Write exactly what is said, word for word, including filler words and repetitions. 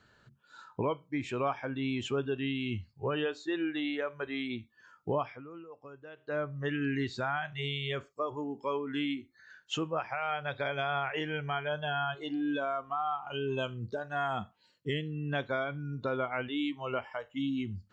رب اشرح لي صدري ويسر لي أمري واحلل عقدة من لساني يفقه قولي سبحانك لا علم لنا إلا ما علمتنا إنك أنت العليم الحكيم